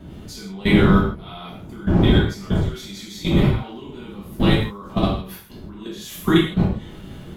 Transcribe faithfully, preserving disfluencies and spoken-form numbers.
and later uh, through Darius and Artaxerxes, who seem to have a little bit of a flavor of religious freedom.